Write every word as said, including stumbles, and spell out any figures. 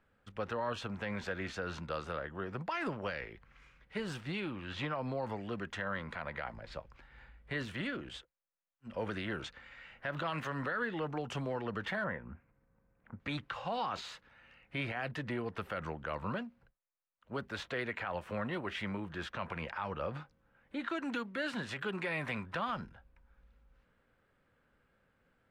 but there are some things that he says and does that I agree with. And by the way, his views, you know, I'm more of a libertarian kind of guy myself. His views over the years have gone from very liberal to more libertarian because he had to deal with the federal government, with the state of California, which he moved his company out of. He couldn't do business. He couldn't get anything done.